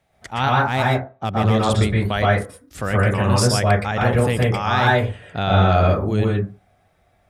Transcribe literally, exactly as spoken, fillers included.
I, I, I mean, I'll just be quite frank and honest. Like, I don't think I uh, would